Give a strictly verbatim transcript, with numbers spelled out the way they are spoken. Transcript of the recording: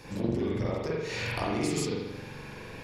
kupili karte, a nisu se